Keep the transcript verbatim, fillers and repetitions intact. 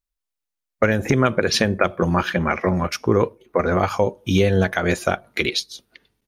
Por encima presenta plumaje marrón oscuro y por debajo y en la cabeza gris.